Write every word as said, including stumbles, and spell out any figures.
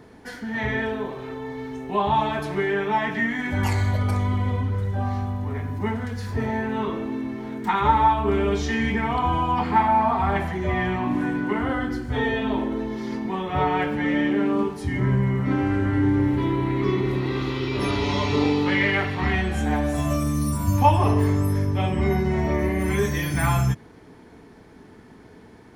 What will I do when words fail? How will she know how I feel when words fail? Will I fail too? Oh, fair princess, pull up, the moon is out.